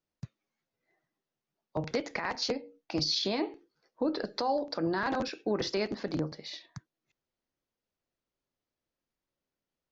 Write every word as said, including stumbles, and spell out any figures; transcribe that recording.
Op dit kaartsje kinst sjen hoe't it tal tornado's oer de steaten ferdield is.